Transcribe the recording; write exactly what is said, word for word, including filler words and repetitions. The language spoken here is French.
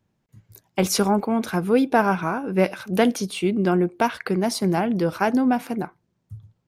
Elle se rencontre à Vohiparara vers d'altitude dans le parc national de Ranomafana.